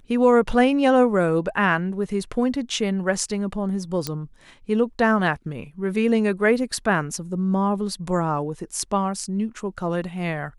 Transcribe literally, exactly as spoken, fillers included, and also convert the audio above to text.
He wore a plain yellow robe and, with his pointed chin resting upon his bosom, he looked down at me, revealing a great expanse of the marvellous brow with its sparse, neutral-coloured hair.